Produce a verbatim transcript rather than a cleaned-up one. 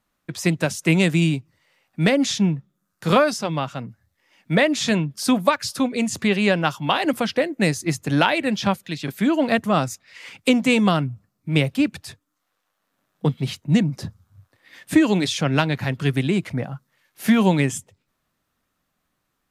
sind das Dinge wie Menschen größer machen, Menschen zu Wachstum inspirieren. Nach meinem Verständnis ist leidenschaftliche Führung etwas, in dem man mehr gibt und nicht nimmt. Führung ist schon lange kein Privileg mehr. Führung ist